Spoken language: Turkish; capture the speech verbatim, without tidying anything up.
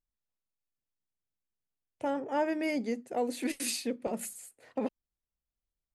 Tamam A V M'ye git. Alışveriş yaparsın.